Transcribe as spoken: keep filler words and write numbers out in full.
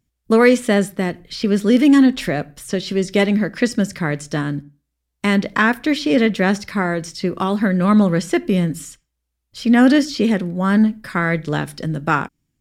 Lori says that she was leaving on a trip, so she was getting her Christmas cards done. And after she had addressed cards to all her normal recipients, she noticed she had one card left in the box.